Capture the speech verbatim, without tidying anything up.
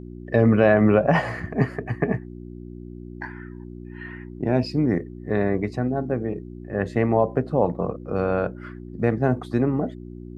Emre Emre. Ya şimdi e, geçenlerde bir e, şey muhabbeti oldu. E, benim bir tane kuzenim var.